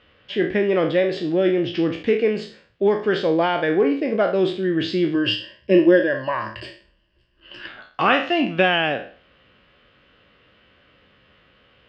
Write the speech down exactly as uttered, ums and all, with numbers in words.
your opinion on Jameson Williams, George Pickens, or Chris Olave? What do you think about those three receivers and where they're mocked? I think that